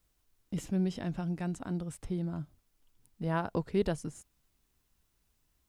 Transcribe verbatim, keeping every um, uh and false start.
ist für mich einfach ein ganz anderes Thema. Ja, okay, das ist